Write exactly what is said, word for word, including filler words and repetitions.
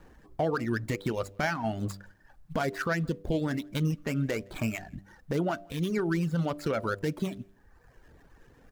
already ridiculous bounds by trying to pull in anything they can. They want any reason whatsoever. If they can't